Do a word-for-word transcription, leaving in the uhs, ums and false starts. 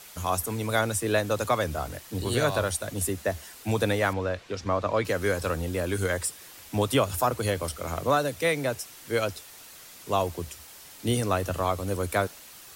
haastunut, niin mä käyn silleen tuota kaventaa ne niin vyötäröstä, niin sitten muuten ne jää mulle, jos mä otan oikean vyötärön, niin liian lyhyeksi. Mutta joo, farkkuihin ei koskaan rahaa. Mä laitan kengät, vyöt, laukut, niihin laitan raakon, ne voi käyttää